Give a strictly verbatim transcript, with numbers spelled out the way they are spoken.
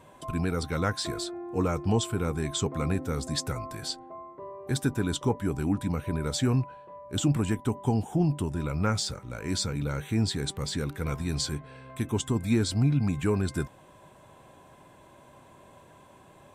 primeras galaxias o la atmósfera de exoplanetas distantes. Este telescopio de última generación es un proyecto conjunto de la NASA, la E S A y la Agencia Espacial Canadiense que costó diez mil millones de dólares.